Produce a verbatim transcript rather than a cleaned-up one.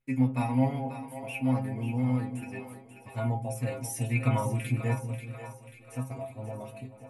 Techniquement parlant, franchement, à des moments, il me faisait vraiment penser à une série comme un Walking Dead. Ça, ça m'a vraiment marqué.